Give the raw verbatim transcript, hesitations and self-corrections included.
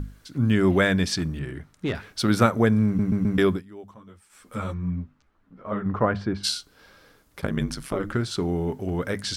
new awareness in you. Yeah. So is that when you feel that your kind of um, own crisis came into focus, or, or exercise